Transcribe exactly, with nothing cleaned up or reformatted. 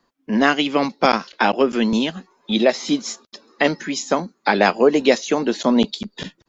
N'arrivant pas à revenir, il assiste impuissant à la relégation de son équipe.